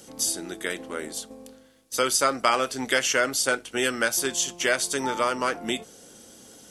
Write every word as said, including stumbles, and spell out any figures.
in the gateways. So Sanballat and Geshem sent me a message suggesting that I might meet